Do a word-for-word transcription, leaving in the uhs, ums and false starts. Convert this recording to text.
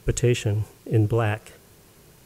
Quotation in black.